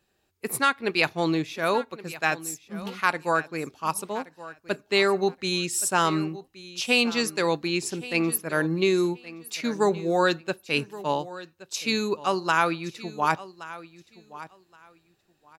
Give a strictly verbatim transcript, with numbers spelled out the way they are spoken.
It's not going to be a whole new show because that's categorically impossible, but there will be some changes. There will be some things that are new to reward the faithful, to allow you to watch